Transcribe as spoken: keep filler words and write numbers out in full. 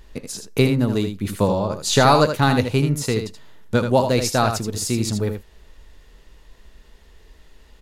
it's in the league before. Charlotte kind of hinted that what they started with the season with